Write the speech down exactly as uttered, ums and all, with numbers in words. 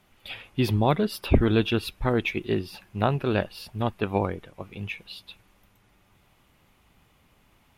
His modest religious poetry is, nonetheless, not devoid of interest.